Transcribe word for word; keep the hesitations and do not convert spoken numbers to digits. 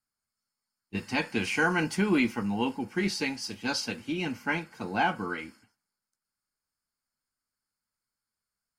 Detective Sherman Toohey from the local precinct suggests that he and Frank collaborate.